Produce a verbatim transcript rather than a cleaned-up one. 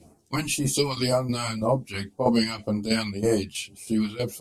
When she saw the unknown object bobbing up and down the edge, she was absolutely